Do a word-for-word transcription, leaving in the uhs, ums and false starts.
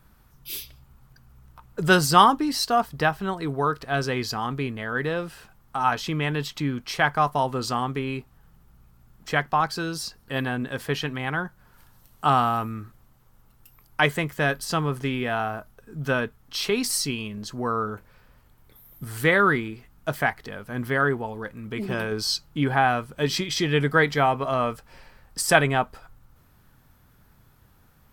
The zombie stuff definitely worked as a zombie narrative. Uh, she managed to check off all the zombie checkboxes in an efficient manner. Um, I think that some of the uh, the chase scenes were very effective and very well written because mm-hmm. you have uh, she she did a great job of setting up